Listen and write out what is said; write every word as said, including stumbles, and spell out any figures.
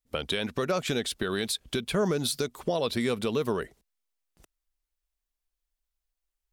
and production experience determines the quality of delivery.